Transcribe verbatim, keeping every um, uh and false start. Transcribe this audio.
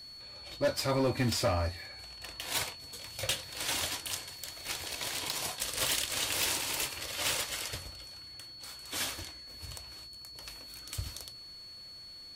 Let's have a look inside.